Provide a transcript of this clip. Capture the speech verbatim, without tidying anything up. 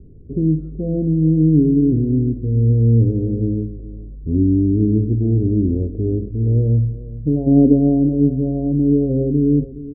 Istenünket, és boruljatok le, lábának zsámoja előtt,